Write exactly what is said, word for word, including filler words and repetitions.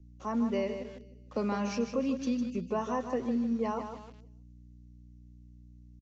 Ramdev comme un jeu politique du Bharatiya